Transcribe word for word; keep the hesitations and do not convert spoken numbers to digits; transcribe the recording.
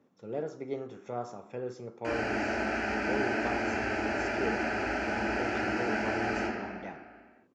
So let us begin to trust our fellow Singaporeans who will find something skill and attention to our them.